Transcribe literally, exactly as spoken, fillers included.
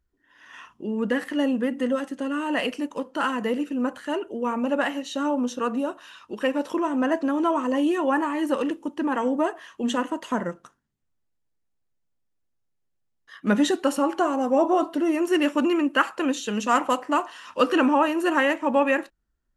وداخله البيت دلوقتي طالعه لقيت لك قطه قاعده لي في المدخل وعماله بقى هشها ومش راضيه، وخايفه ادخل وعماله تنونو عليا، وانا عايزه اقول لك كنت مرعوبه ومش عارفه اتحرك. مفيش، اتصلت على بابا قلت له ينزل ياخدني من تحت، مش مش عارفه اطلع. قلت لما هو ينزل هيعرف، هو بابا بيعرف